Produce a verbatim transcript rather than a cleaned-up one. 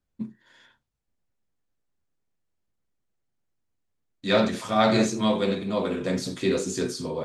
Ja, die Frage ist immer, wenn du genau, wenn du denkst, okay, das ist jetzt so